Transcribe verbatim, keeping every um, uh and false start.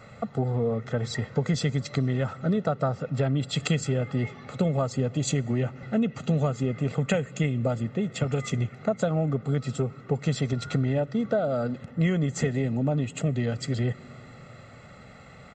뭐 그래서 복귀시키 지금이야 아니 다다 잠이 지켜야지 부동화시야지 시고야 아니 부동화시야지 lok자게 바지데 쳐저치니 다 장원 거 보게지죠 복귀시키 지금이야 디다 뉴니 체리 뭐만이 총대야 지리